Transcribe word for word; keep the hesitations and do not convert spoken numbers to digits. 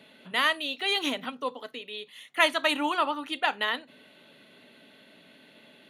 หน้านี้ก็ยังเห็นทำตัวปกติดีใครจะไปรู้หรอว่าเขาคิดแบบนั้น